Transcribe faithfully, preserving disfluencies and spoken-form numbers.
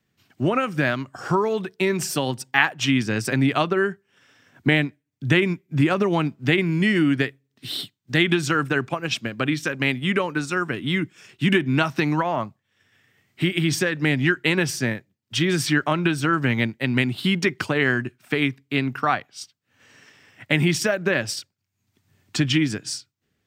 One of them hurled insults at Jesus, and the other, man, they the other one, they knew that he, they deserved their punishment. But he said, man, you don't deserve it. You, you did nothing wrong. He, he said, man, you're innocent. Jesus, you're undeserving. And, and man, he declared faith in Christ. And he said this to Jesus.